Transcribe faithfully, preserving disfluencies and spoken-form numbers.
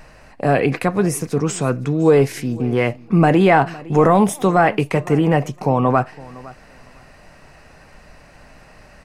Uh, il capo di Stato russo ha due figlie, Maria Vorontsova e Katerina Tikhonova.